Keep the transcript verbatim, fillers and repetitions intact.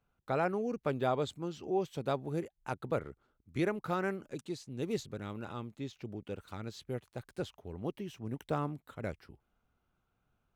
کلانور، پنجابس منٛز اوس ژۄداہ وُہُر اکبر بیرم خانن أکِس نٔوِس بناونہٕ آمتِس چبوتر خانس پٮ۪ٹھ تختس کھولمُت یُس وُنیُک تام کھڑا چھُ۔